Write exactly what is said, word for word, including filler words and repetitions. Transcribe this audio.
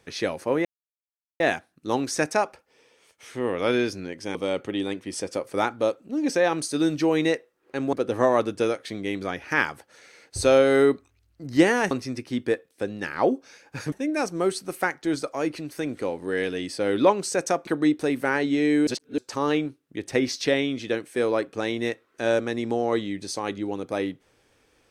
a shelf. Oh yeah, yeah. Long setup. Sure, that is an example of a pretty lengthy setup for that. But like I say, I'm still enjoying it. And but there are other deduction games I have. So yeah, I'm wanting to keep it for now. I think that's most of the factors that I can think of, really. So long setup, replay value, just time, your taste change. You don't feel like playing it um, anymore. You decide you want to play